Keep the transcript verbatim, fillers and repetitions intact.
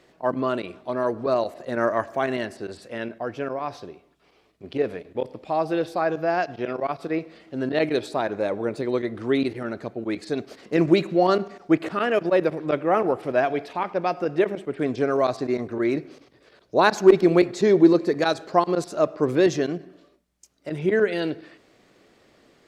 our money, on our wealth, and our, our finances, and our generosity and giving. Both the positive side of that, generosity, and the negative side of that. We're going to take a look at greed here in a couple weeks. And in week one, we kind of laid the, the groundwork for that. We talked about the difference between generosity and greed. Last week in week two, we looked at God's promise of provision. And here in